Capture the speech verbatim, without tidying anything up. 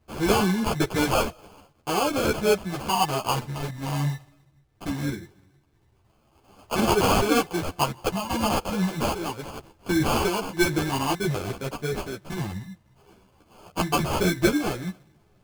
Please, because I'm a certain father I can agree to you. If the service I cannot do service to self-living on our behalf, that's their thirteen, you just say, go away,